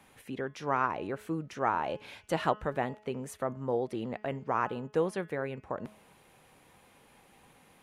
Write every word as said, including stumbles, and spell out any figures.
feeder dry, your food dry, to help prevent things from molding and rotting. Those are very important.